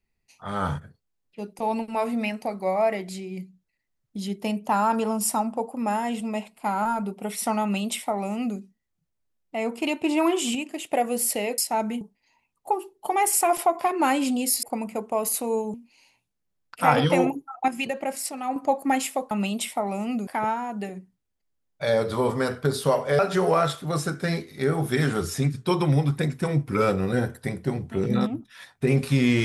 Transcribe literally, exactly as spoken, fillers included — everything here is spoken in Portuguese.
Ah, Eu estou num movimento agora de, de tentar me lançar um pouco mais no mercado, profissionalmente falando. É, eu queria pedir umas dicas para você, sabe? Co- começar a focar mais nisso, como que eu posso. ah, Quero ter uma, eu, uma vida profissional um pouco mais focalmente falando, cada. é, o desenvolvimento pessoal. É, eu acho que você tem, eu vejo assim que todo mundo tem que ter um plano, né? Que tem que ter um plano, Uhum. tem que